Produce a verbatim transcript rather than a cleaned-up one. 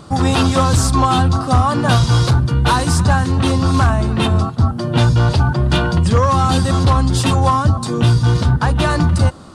In your small corner, I stand in mine. Throw all the punch you want to, I can take.